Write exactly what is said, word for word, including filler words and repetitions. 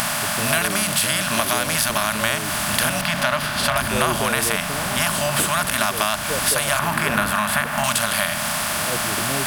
नरमी झील मकामी ज़बान में ढन की तरफ सड़क न होने से ये खूबसूरत इलाका सयाहों की नज़रों से ओझल है।